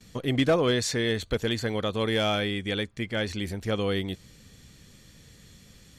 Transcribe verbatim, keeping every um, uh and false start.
Invitado es especialista en oratoria y dialéctica, es licenciado en